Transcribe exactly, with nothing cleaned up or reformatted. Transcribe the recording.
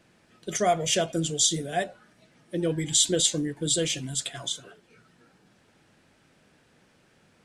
The tribal Shetlands will see that, and you'll be dismissed from your position as councillor.